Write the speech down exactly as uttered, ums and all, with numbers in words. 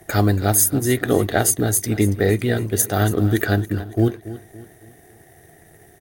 kamen Lastensegler und erstmals die den Belgiern bis dahin unbekannten Route